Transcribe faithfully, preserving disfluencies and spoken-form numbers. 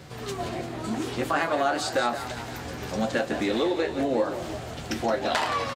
If I have a lot of stuff, I want that to be a little bit more before I dump it.